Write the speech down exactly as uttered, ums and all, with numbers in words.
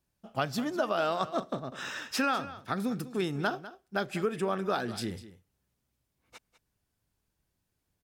관심 있나 봐요. 신랑 방송 듣고 있나? 나 귀걸이 좋아하는 거 알지?